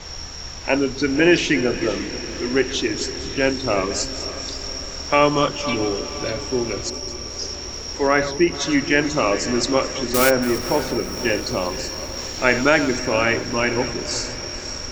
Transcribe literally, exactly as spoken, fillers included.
and the diminishing of them, the riches, the Gentiles, how much more their fullness? For I speak to you Gentiles, inasmuch as I am the apostle of the Gentiles, I magnify mine office,